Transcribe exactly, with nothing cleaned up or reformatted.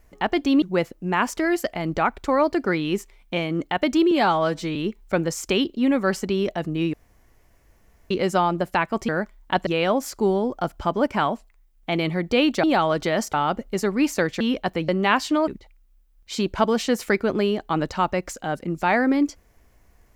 epidemi- with master's and doctoral degrees in epidemiology from the State University of New York. She is on the faculty at the Yale School of Public Health, and in her day job, job is a researcher at the National Institute. She publishes frequently on the topics of environment